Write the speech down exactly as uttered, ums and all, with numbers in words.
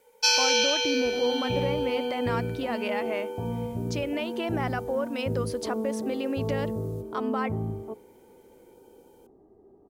اور دو ٹیموں کو مدورئی میں تعینات کیا گیا ہے۔ چنئی کے میلاپور میں دو سو چھبیس ملی میٹر، امباٹ